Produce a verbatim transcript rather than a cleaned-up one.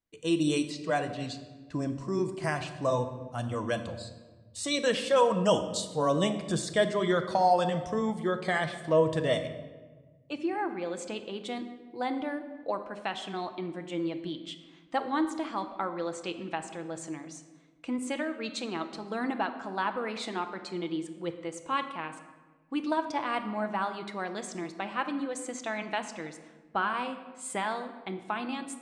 eighty-eight strategies to improve cash flow on your rentals. See the show notes for a link to schedule your call and improve your cash flow today. If you're a real estate agent, lender, or professional in Virginia Beach that wants to help our real estate investor listeners, consider reaching out to learn about collaboration opportunities with this podcast. We'd love to add more value to our listeners by having you assist our investors buy, sell, and finance